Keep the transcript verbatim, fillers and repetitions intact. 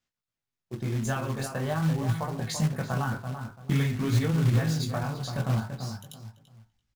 Utilitzava el castellà amb un fort accent català i la inclusió de diverses paraules catalanes.